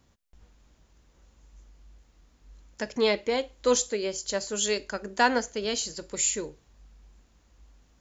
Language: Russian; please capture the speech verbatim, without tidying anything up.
так не опять то что я сейчас уже когда настоящий запущу